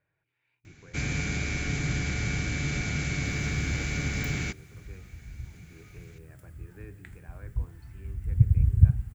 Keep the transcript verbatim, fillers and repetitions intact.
Y pues, yo creo que eh, a partir del grado de conciencia que tenga